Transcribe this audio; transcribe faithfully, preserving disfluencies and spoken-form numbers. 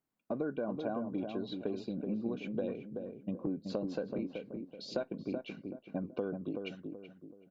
Other downtown beaches facing English Bay include Sunset Beach, Second Beach, and Third Beach.